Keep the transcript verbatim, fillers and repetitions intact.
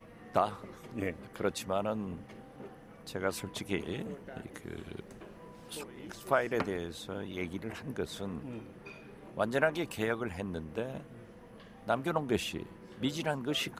다 예. 그렇지만은 제가 솔직히 그 파일에 대해서 얘기를 한 것은 음. 완전하게 개혁을 했는데 남겨놓은 것이 미진한 것이